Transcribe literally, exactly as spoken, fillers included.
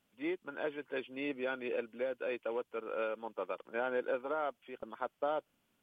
جيت من أجل تجنيب يعني البلاد أي توتر منتظر. يعني الإضراب في محطات